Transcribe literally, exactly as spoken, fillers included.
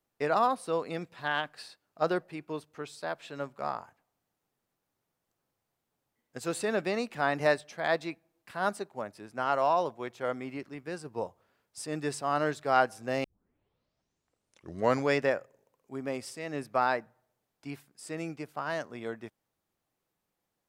it also impacts other people's perception of God. And so sin of any kind has tragic consequences, not all of which are immediately visible. Sin dishonors God's name. One way that we may sin is by def- sinning defiantly or def-